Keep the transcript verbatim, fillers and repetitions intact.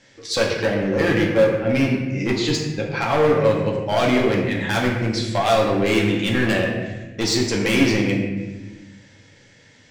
such granularity, but I mean, it's just the power of, of audio and, and having things filed away in the internet. It's just amazing. And